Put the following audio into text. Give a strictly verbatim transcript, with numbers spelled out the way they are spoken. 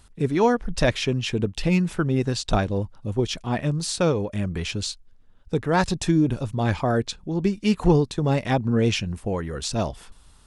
If your protection should obtain for me this title, of which I am so ambitious, the gratitude of my heart will be equal to my admiration for yourself.